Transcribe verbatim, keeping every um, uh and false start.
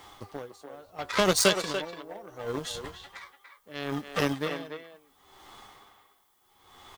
the place. So I, I cut a section of the water hose, and and then